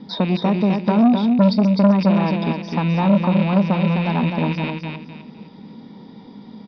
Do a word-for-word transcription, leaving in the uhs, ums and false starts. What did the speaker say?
Societat és, doncs, un sistema jeràrquic, semblant com ho és el món de l'empresa.